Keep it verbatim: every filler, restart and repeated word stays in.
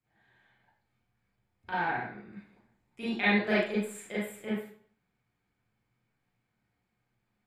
Um, the and like, it's it's it's